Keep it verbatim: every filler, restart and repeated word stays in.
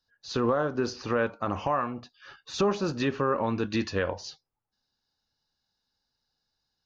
survived this threat unharmed, sources differ on the details.